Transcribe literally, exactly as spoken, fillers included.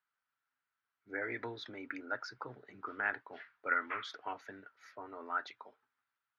Variables may be lexical and grammatical, but are most often phonological.